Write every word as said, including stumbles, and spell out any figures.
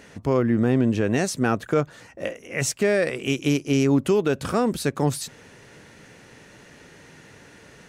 pas lui-même une jeunesse, mais en tout cas, est-ce que, et, et, et autour de Trump se constitue